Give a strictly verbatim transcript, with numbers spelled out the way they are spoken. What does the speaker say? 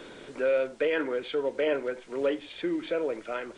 the bandwidth, servo bandwidth, relates to settling time.